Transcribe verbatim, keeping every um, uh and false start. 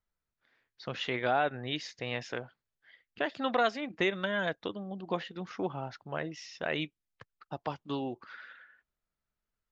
São chegados nisso, tem essa. Que aqui no Brasil inteiro, né? Todo mundo gosta de um churrasco, mas aí a parte do